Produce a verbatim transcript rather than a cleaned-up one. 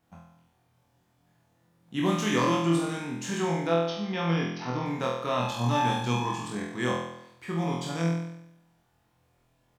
이번 주 여론조사는 최종응답 천 명을 자동응답과 전화면접으로 조사했고요. 표본 오차는